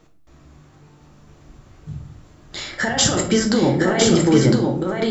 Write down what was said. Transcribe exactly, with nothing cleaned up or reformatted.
хорошо в пизду говорить будем.